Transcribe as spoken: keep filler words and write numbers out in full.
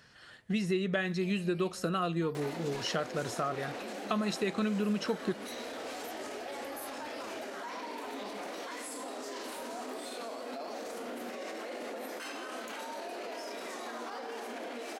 Vizeyi bence yüzde doksanı alıyor bu, bu şartları sağlayan. Ama işte ekonomik durumu çok kötü.